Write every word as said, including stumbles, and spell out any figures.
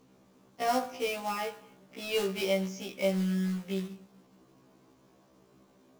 L, K, Y, P, U, V, and C, and B.